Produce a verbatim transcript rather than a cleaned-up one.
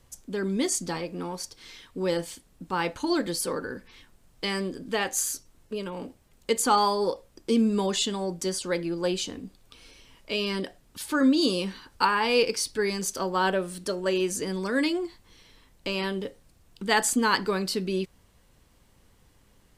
they're misdiagnosed with bipolar disorder. And that's, you know, it's all emotional dysregulation. And for me, I experienced a lot of delays in learning, and that's not going to be